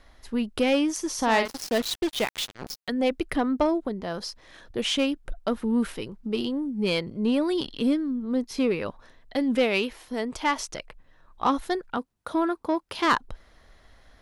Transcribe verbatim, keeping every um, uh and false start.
We gaze aside such projections, and they become bow windows, the shape of roofing being then nearly immaterial and very fantastic, often a conical cap.